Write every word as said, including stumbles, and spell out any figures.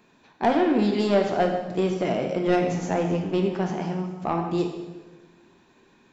I don't really have a place that I enjoy exercising, maybe because I haven't found it.